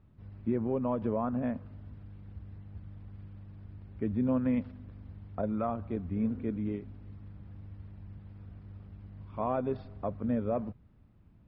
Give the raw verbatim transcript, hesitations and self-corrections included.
ये वो नौजवान हैं कि जिन्होंने अल्लाह के दीन के लिए खालिस अपने रब